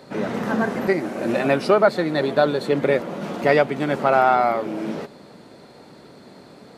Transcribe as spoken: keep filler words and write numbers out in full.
Sí, en el P S O E va a ser inevitable siempre que haya opiniones para